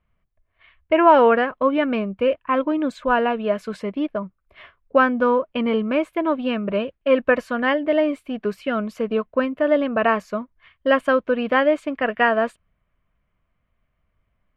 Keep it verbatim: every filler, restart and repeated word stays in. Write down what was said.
Pero ahora, obviamente, algo inusual había sucedido. Cuando, en el mes de noviembre, el personal de la institución se dio cuenta del embarazo, las autoridades encargadas